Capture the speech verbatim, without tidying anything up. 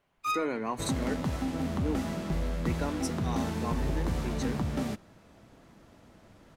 After a rough start, "you" becomes a dominant feature.